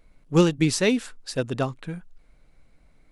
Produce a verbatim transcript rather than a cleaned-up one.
"Will it be safe?" said the doctor.